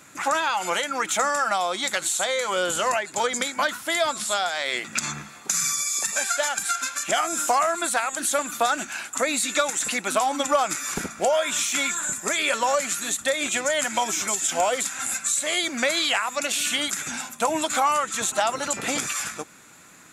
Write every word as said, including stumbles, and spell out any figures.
crown, but in return, oh, you could say it was, alright boy, meet my fiancée. Let's dance. Young farmers having some fun. Crazy goats keep us on the run. Wise sheep realise there's danger in emotional ties. See me having a sheep. Don't look hard, just have a little peek.